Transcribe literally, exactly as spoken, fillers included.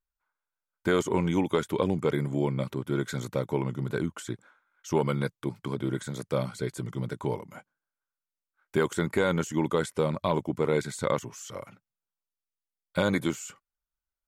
Teos on julkaistu alun perin vuonna tuhatyhdeksänsataakolmekymmentäyksi, suomennettu tuhatyhdeksänsataaseitsemänkymmentäkolme. Teoksen käännös julkaistaan alkuperäisessä asussaan. Äänitys